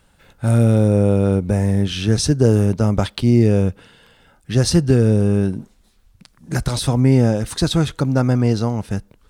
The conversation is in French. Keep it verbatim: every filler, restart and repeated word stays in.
Euh, ben, j'essaie de, d'embarquer... Euh, j'essaie de la transformer... Il euh, faut que ça soit comme dans ma maison, en fait.